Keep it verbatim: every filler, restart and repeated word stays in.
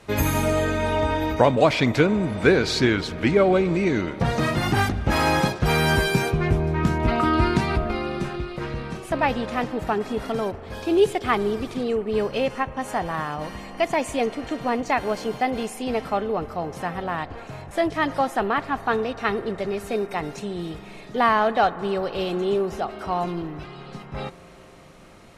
From Washington, this is V O A News.สบายดีท่านผู้ฟังที่เคารพที่นี่สถานีวิทยุ วี โอ เอ ภาคภาษาลาวกระจายเสียงทุกๆวันจากวอชิงตันดีซีนครหลวงของสหรัฐซึ่งท่านก็สามารถรับฟังได้ทางอินเทอร์เน็ตเช่นกันที่ ลาว ดอท วี โอ เอ นิวส์ ดอท คอม